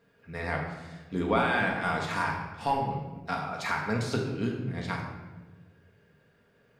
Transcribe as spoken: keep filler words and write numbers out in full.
นะครับหรือว่าฉากห้องฉากหนังสือนะฉาก